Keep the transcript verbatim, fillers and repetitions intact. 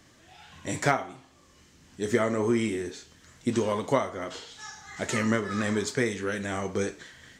And Cobby, if y'all know who he is. He do all the quad cops. I can't remember the name of his page right now, but